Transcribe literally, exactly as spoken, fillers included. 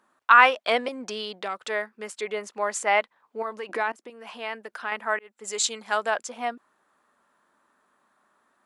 "I am indeed, Doctor," Mister Dinsmore said, warmly grasping the hand the kind-hearted physician held out to him.